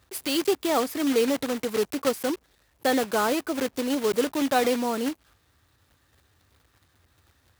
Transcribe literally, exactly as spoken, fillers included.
Stage ఎక్కే అవసరం లేనటువంటి వృత్తి కోసం తన గాయక వృత్తిని వదులుకుంటాడేమో అని.